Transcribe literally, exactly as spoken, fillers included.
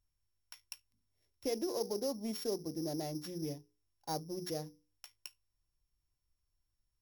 Kedu obodo bụ isi obodo na Naịjirịa? Abuja.